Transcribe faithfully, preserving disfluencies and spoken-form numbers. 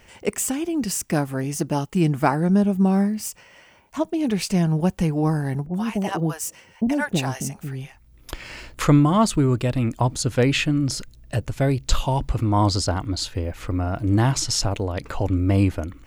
exciting discoveries about the environment of Mars. Help me understand what they were and why that was energizing for you. From Mars, we were getting observations at the very top of Mars's atmosphere from a NASA satellite called MAVEN.